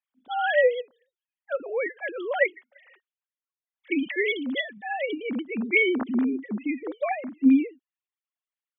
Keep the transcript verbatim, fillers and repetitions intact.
Fine. Some work I like. Featuring yes, I anything big to me computer science.